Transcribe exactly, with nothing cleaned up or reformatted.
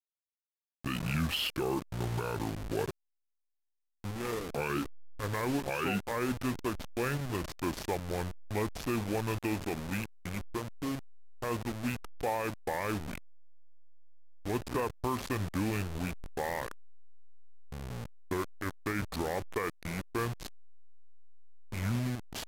that you start no matter what. Yeah. Right? And I would, I, so I just explained this to someone. Let's say one of those elite defenses has a week five bye week. What's that person doing week five? They're, if they drop that defense, you